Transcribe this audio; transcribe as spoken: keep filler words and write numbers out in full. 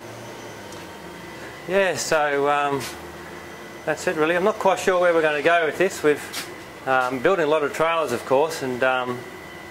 Yeah, so um, that's it really. I'm not quite sure where we're going to go with this. We've um, building a lot of trailers, of course, and um,